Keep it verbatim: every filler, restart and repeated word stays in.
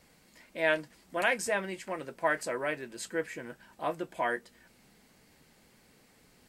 And when I examine each one of the parts, I write a description of the part